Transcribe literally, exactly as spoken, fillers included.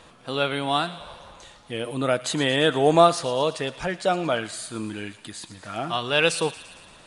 Hello everyone. 예, 오늘 아침에 로마서 제팔 장 말씀을 읽겠습니다. Uh, let us